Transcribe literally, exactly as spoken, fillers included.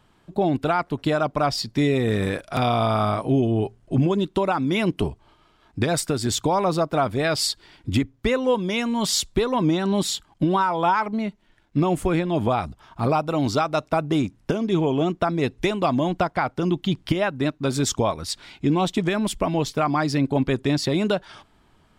O contrato que era para se ter uh, o, o monitoramento destas escolas através de pelo menos, pelo menos um alarme não foi renovado. A ladrãozada está deitando e rolando, está metendo a mão, está catando o que quer dentro das escolas. E nós tivemos, para mostrar mais a incompetência ainda,